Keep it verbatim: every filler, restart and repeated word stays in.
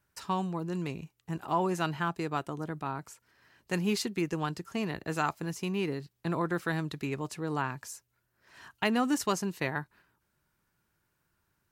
home more than me and always unhappy about the litter box, then he should be the one to clean it as often as he needed in order for him to be able to relax. I know this wasn't fair.